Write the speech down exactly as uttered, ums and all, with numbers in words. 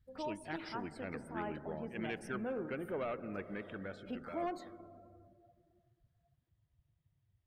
actually, actually kind of really wrong. I mean, if you're going to go out and like make your message he about... Can't